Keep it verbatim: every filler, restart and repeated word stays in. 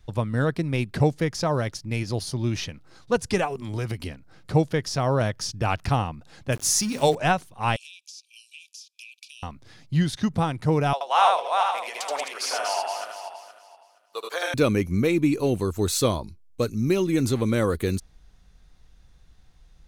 of American-made Cofix R X nasal solution. Let's get out and live again. Cofix R X dot com. That's C O F I X dot com. Use coupon code OUTLOUD and get twenty percent off. The pandemic may be over for some, but millions of Americans